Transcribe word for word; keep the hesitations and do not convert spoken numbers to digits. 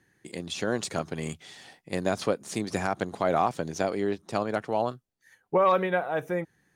insurance company. And that's what seems to happen quite often. Is that what you're telling me, Doctor Wallin? Well, I mean, I think